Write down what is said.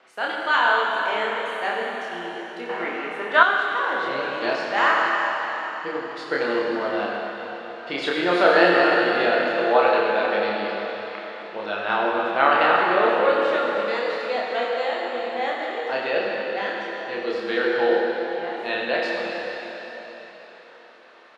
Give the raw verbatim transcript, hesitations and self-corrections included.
Sun clouds and seventeen degrees. And Josh Tajay yes. is back. Maybe we'll bring a little bit more of that piece. Or if you know, so I ran yeah, the water that we got maybe was that an hour, an hour and a half ago? Before the show, did you manage to get right there where you had it? I did. And? It was very cold yes. and excellent.